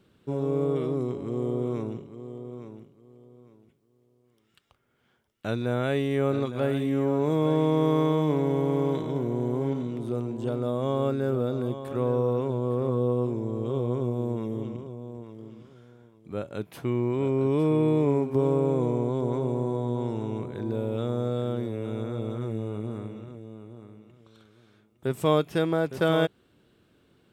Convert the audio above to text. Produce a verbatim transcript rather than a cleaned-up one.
الحي القيوم ذو الجلال والإكرام وأتوب إليه بفاطمة